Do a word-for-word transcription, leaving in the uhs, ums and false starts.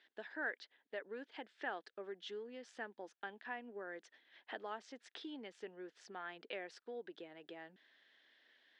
The hurt that Ruth had felt over Julia Semple's unkind words had lost its keenness in Ruth's mind ere school began again.